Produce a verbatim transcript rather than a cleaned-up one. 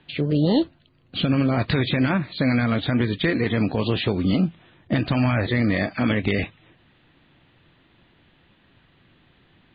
chú ý cho nên là thực hiện á sang ngày là sang bây giờ chết để làm có số số nhìn em thông qua riêng này America